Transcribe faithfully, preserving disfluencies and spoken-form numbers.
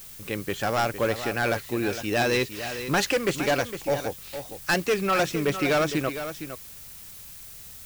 que empezaba a coleccionar las curiosidades, más que investigarlas, ojo, antes no las investigaba, sino